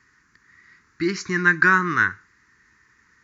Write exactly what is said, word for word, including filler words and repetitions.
песня ноггано